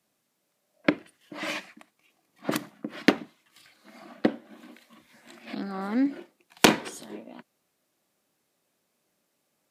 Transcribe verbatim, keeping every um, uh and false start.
Hang on. Sorry about